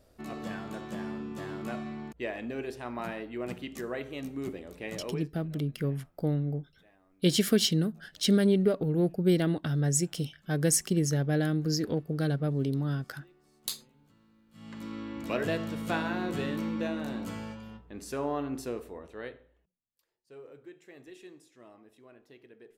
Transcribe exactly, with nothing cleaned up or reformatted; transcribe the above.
Up, down, up, down, down, up. Yeah, and notice how my, you want to keep your right hand moving, okay? Republic of Congo. Ekifo kino kimanyiddwa olw'okubeeramu amazike agasikiriza abalambuzi okugalaba buli mwaka. Buttered at the five and done, and so on and so forth, right? So a good transition strum, if you want to take it a bit